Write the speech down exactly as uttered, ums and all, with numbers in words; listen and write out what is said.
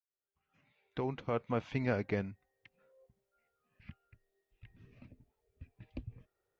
Don't hurt my finger again.